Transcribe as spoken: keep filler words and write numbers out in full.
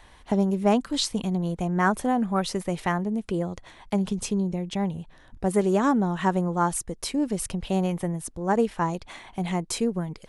Having vanquished the enemy, they mounted on horses they found in the field and continued their journey. Basiliamo, having lost but two of his companions in this bloody fight and had two wounded,